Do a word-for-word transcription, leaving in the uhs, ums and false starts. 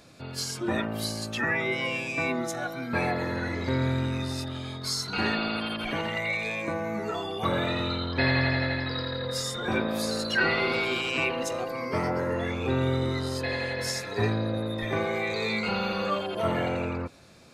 Slipstreams of memories slipping away. Slipstreams of memories slipping